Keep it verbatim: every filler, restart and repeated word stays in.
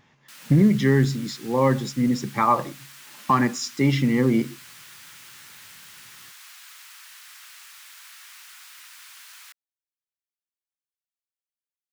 New Jersey's largest municipality, on its stationary